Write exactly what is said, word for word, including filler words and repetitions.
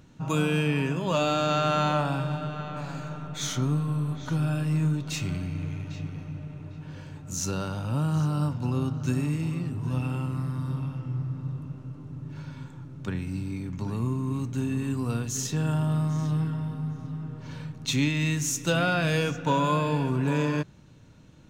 Была, шукаючи, заблудила, приблудилася, чистое поле.